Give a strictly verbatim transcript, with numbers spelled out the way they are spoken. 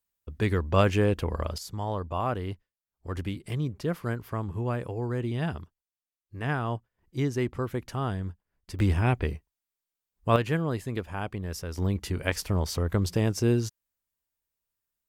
a bigger budget or a smaller body, or to be any different from who I already am. Now is a perfect time to be happy. While I generally think of happiness as linked to external circumstances,